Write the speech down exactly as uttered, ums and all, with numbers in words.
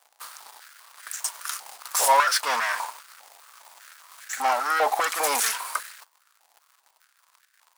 Pull all that skin out. Come out real quick and easy.